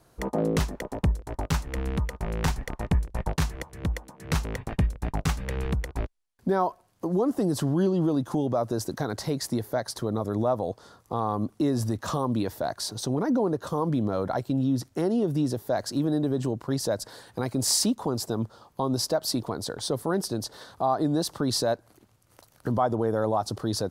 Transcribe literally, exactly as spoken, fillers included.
Now, one thing that's really, really cool about this that kind of takes the effects to another level um, is the combi effects. So when I go into combi mode, I can use any of these effects, even individual presets, and I can sequence them on the step sequencer. So for instance, uh, in this preset, and by the way, there are lots of presets